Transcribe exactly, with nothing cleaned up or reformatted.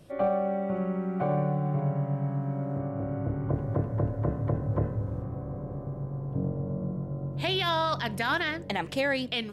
Hey, y'all, I'm Donna. And I'm Carrie. And